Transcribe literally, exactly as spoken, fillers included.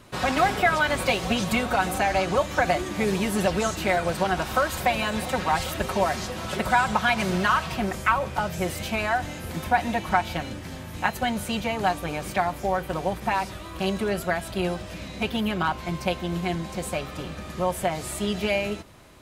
When North Carolina State beat Duke on Saturday, Will Privet, who uses a wheelchair, was one of the first fans to rush the court. But the crowd behind him knocked him out of his chair and threatened to crush him. That's when C J Leslie, a star forward for the Wolfpack, came to his rescue, picking him up and taking him to safety. Will says C J